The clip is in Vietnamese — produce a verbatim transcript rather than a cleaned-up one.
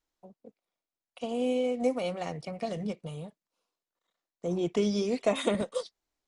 Cái nếu mà em làm trong cái lĩnh vực này á, tại vì tư duy của ca